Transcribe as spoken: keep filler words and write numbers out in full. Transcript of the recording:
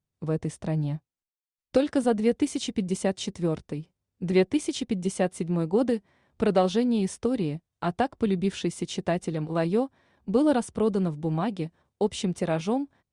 в этой стране. Только за две тысячи пятьдесят четвёртый — две тысячи пятьдесят седьмой годы продолжение истории, а так полюбившейся читателям Лайо, было распродано в бумаге общим тиражом